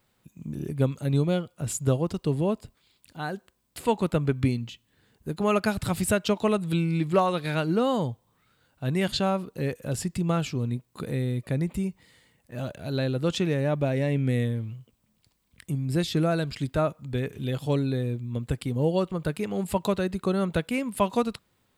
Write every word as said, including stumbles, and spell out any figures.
גם אני אומר, הסדרות הטובות, אל תדפוק אותם בבינג'. זה כמו לקחת חפיסת שוקולד ולבלוע אותה ככה. לא. אני עכשיו אה, עשיתי משהו, אני אה, קניתי, אה, לילדות שלי היה בעיה עם, אה, עם זה שלא היה להם שליטה ב- לאכול אה, ממתקים. ההוראות ממתקים, או מפרקות, הייתי קונה ממתקים, מפרקות את